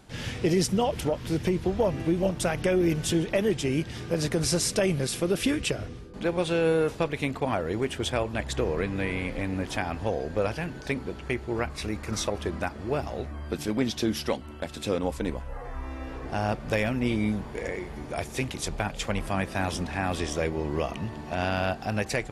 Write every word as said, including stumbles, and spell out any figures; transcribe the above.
It is not what the people want. We want to go into energy that is going to sustain us for the future. There was a public inquiry which was held next door in the in the town hall, but I don't think that the people were actually consulted that well. But if the wind's too strong, they have to turn them off anyway. Uh, they only, uh, I think it's about twenty-five thousand houses they will run, uh, and they take